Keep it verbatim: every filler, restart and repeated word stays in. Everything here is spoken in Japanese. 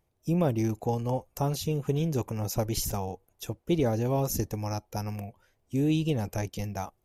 今流行の単身赴任族の寂しさをちょっぴり味わわせてもらったのも有意義な体験だ。